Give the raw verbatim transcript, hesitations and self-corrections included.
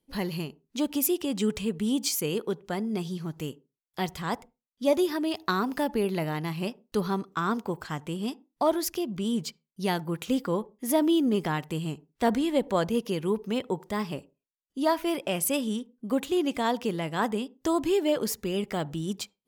फल हैं जो किसी के जूठे बीज से उत्पन्न नहीं होते। अर्थात यदि हमें आम का पेड़ लगाना है तो हम आम को खाते हैं और उसके बीज या गुठली को जमीन में गाड़ते हैं, तभी वे पौधे के रूप में उगता है। या फिर ऐसे ही गुठली निकाल के लगा दें तो भी वे उस पेड़ का बीज